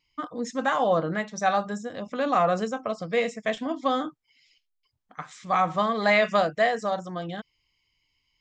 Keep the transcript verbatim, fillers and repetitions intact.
Em cima da hora, né, tipo assim, ela dese eu falei: "Laura, às vezes a próxima vez você fecha uma van, a f a van leva dez horas da manhã"